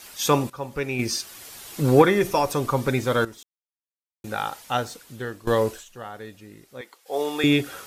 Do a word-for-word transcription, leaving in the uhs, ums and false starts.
some companies. What are your thoughts on companies that are that as their growth strategy? Like only